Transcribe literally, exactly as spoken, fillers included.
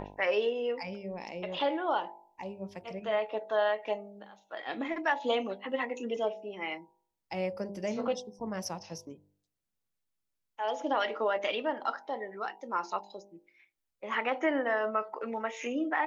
فايه ايوه كانت ايوه حلوه. ايوه كانت فاكرين. كانت كان بحب افلامه، بحب الحاجات اللي بيظهر فيها يعني. آه كنت بس دايما كنت بشوفه مع سعاد حسني. بس كنت هقولك هو تقريبا اكتر الوقت مع سعاد حسني. الحاجات الم- الممثلين بقى